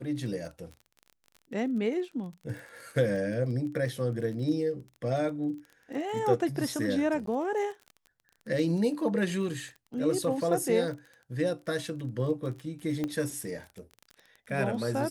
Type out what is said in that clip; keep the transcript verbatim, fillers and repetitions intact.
predileta. É mesmo? É, me empresta uma graninha, pago É, e ela tá tá tudo emprestando dinheiro certo. agora, é? É, e nem cobra juros. Ela Ih, só bom fala assim, saber. ah, vê a taxa do banco aqui que a gente acerta. Cara, Bom mas